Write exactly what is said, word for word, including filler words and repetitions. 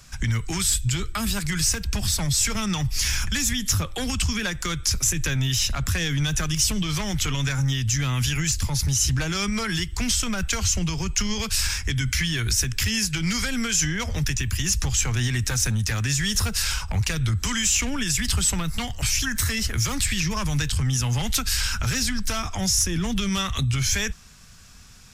Une hausse de un virgule sept pour cent sur un an. Les huîtres ont retrouvé la cote cette année. Après une interdiction de vente l'an dernier due à un virus transmissible à l'homme, les consommateurs sont de retour. Et depuis cette crise, de nouvelles mesures ont été prises pour surveiller l'état sanitaire des huîtres. En cas de pollution, les huîtres sont maintenant filtrées vingt-huit jours avant d'être mises en vente. Résultat, en ces lendemains de fête,